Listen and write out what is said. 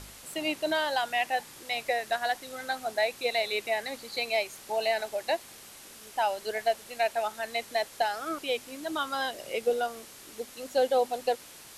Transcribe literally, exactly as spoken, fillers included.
ඉස්සෙවි හිතුණා ළමයාටත් මේක ගහලා තිබුණා නම් හොඳයි කියලා එළියට යන විශේෂයෙන් එයා ඉස්කෝලේ යනකොට තව දුරටත් ඉතින් රට වහන්නෙත් නැත්තම් ඒකින්ද මම ඒගොල්ලන් බුකින්ග්ස් වලට ඕපන් කර